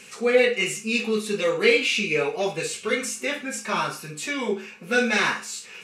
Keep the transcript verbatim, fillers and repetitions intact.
squared is equal to the ratio of the spring stiffness constant to the mass.